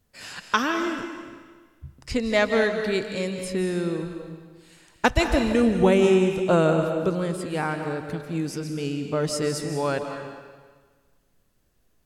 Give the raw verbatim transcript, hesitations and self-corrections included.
I can never get into, I think the new wave of Balenciaga confuses me versus what